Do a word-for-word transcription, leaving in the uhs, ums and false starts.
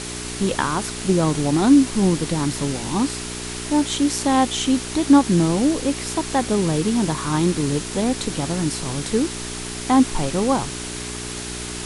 He asked the old woman who the damsel was, but she said she did not know, except that the lady and the hind lived there together in solitude, and paid her well.